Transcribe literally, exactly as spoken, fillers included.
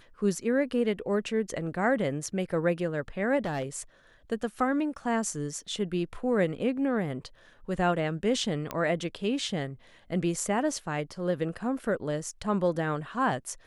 whose irrigated orchards and gardens make a regular paradise, that the farming classes should be poor and ignorant, without ambition or education, and be satisfied to live in comfortless, tumble-down huts